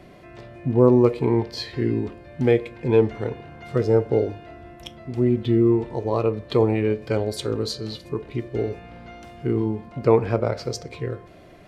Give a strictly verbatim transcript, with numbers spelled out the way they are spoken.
we're looking to make an imprint. For example, we do a lot of donated dental services for people who don't have access to care.